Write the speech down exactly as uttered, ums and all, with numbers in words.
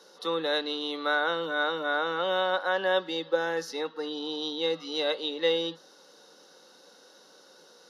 لني ما أنا بباسط يدي إليك